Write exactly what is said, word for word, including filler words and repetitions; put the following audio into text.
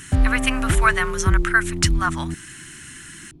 Everything before them was on a perfect level.